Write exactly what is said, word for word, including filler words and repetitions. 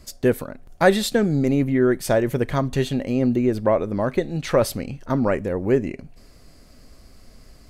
It's different. I just know many of you are excited for the competition A M D has brought to the market, and trust me, I'm right there with you.